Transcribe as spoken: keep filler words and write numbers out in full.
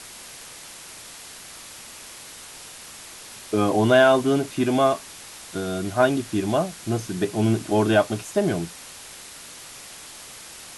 Ee, onay aldığın firma e, hangi firma? Nasıl? Be- Onun orada yapmak istemiyor musun?